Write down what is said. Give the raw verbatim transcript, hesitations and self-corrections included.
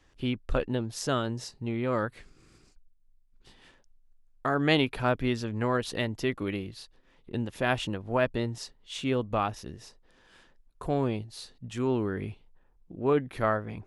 he Putnam Sons, New York, are many copies of Norse antiquities in the fashion of weapons, shield bosses, coins, jewelry, wood carving,